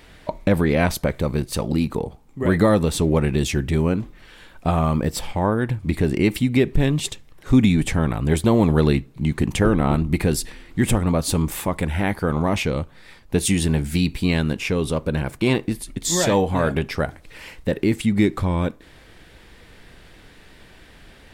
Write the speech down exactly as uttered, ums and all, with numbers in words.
every aspect of it's illegal, right. regardless of what it is you're doing. Um, it's hard because if you get pinched, who do you turn on? There's no one really you can turn on because you're talking about some fucking hacker in Russia that's using a V P N that shows up in Afghanistan. It's it's right, so hard yeah. to track that if you get caught,